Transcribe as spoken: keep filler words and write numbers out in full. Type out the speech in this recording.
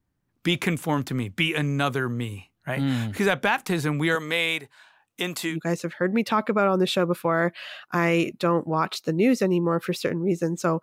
Be conformed to me. Be another me, right? Mm. Because at baptism, we are made into... You guys have heard me talk about on the show before. I don't watch the news anymore for certain reasons. So